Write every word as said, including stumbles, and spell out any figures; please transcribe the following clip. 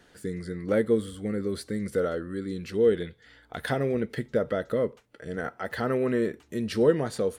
things. And Legos was one of those things that I really enjoyed, and I kind of want to pick that back up, and I, I kind of want to enjoy myself